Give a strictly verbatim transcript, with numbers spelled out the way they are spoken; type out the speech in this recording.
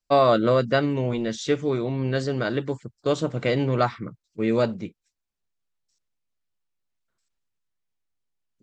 اه، اللي هو الدم وينشفه ويقوم نازل مقلبه في الطاسة فكأنه لحمة ويودي.